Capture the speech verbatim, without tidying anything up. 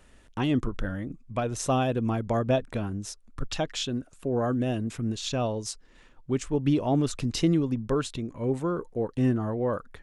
I am preparing, by the side of my barbette guns, protection for our men from the shells which will be almost continually bursting over or in our work.